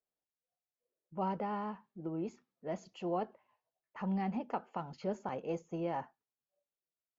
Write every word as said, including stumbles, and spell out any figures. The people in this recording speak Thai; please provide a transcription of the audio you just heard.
วาดา ลุยส์ และสจ๊วตทำงานให้กับฝั่งเชื้อสายเอเชีย